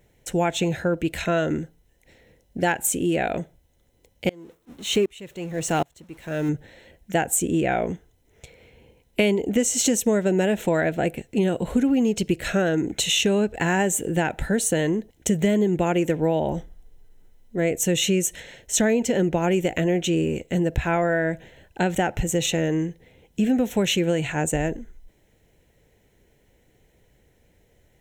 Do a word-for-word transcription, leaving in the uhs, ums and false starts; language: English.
It's watching her become that C E O and shape-shifting herself to become that C E O. And this is just more of a metaphor of like, you know, who do we need to become to show up as that person to then embody the role, right? So she's starting to embody the energy and the power of that position even before she really has it.